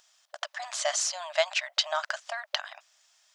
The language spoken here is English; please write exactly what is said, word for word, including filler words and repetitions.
but the princess soon ventured to knock a third time.